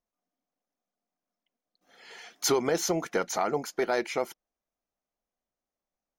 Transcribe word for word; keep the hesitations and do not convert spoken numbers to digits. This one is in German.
Zur Messung der Zahlungsbereitschaft